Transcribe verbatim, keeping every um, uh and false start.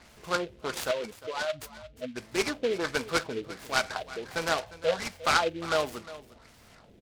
price for selling slabs, and the biggest thing they've been pushing is the slab pack. They send out thirty-five emails a